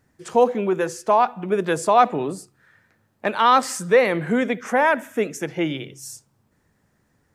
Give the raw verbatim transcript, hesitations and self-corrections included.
talking with the, with the disciples and asks them who the crowd thinks that he is.